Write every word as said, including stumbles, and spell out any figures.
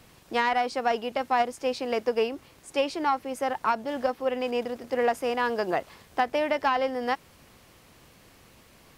ഞായറാഴ്ച വൈകിട്ട് fire സ്റ്റേഷനിലെത്തുകയും station officer Abdul ഗഫൂറിന്റെ നേതൃത്വത്തിലുള്ള സേനാംഗങ്ങൾ തത്തയുടെ കാലിൽ നിന്ന്